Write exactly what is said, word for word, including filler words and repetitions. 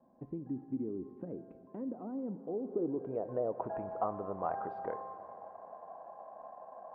I think this video is fake, and I am also looking at nail clippings under the microscope.